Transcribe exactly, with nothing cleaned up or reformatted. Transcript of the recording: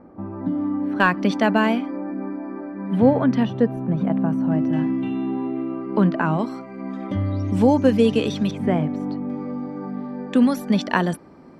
Frag dich dabei, wo unterstützt mich etwas heute? Und auch, wo bewege ich mich selbst? Du musst nicht alles